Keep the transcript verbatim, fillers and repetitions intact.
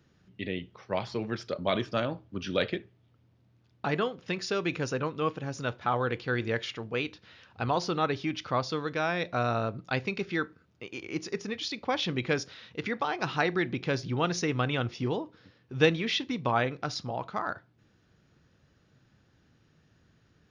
in a crossover st- body style, would you like it? I don't think so because I don't know if it has enough power to carry the extra weight. I'm also not a huge crossover guy. Uh, I think if you're, it's it's an interesting question because if you're buying a hybrid because you want to save money on fuel, then you should be buying a small car.